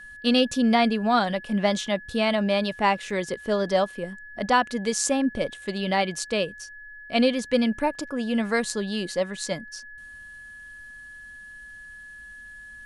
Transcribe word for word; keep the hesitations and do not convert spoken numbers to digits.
In eighteen ninety-one, a convention of piano manufacturers at Philadelphia adopted this same pitch for the United States, and it has been in practically universal use ever since.